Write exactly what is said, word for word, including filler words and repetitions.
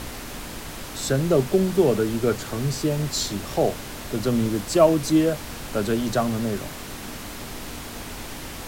神的工作的一个承先启后的这么一个交接的这一章的内容。